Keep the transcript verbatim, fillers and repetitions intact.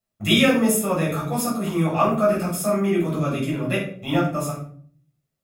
ディーアール メストアで過去作品を安価でたくさん見ることができるので、リナッタさん、